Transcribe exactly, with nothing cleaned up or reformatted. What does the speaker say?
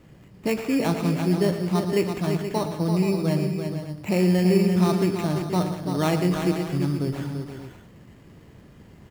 Taxis are considered public transport only when paralleling public transport ridership numbers.